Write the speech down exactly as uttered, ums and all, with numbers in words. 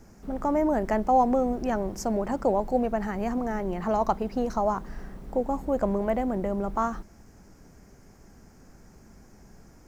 มันก็ไม่เหมือนกันป่ะวะมึงอย่างสมมติถ้าเกิดว่ากูมีปัญหาที่ทำงานอย่างเงี้ยทะเลาะกับพี่ๆเขาอะกูก็คุยกับมึงไม่ได้เหมือนเดิมแล้วป่ะ